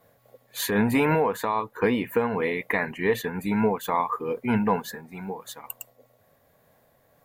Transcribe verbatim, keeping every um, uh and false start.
神经末梢可以分为感觉神经末梢和运动神经末梢。